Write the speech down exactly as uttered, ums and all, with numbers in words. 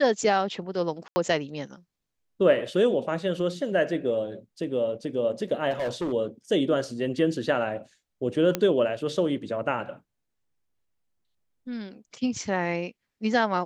社交全部都笼括在里面了。对，所以我发现说现在这个这个这个这个爱好是我这一段时间坚持下来，我觉得对我来说受益比较大的。嗯，听起来你知道吗？